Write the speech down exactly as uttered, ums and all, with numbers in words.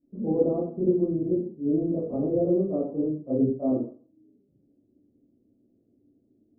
ஓராத்திருவுள் நீர் நீண்ட பனையளவு காற்றும் படித்தாள்.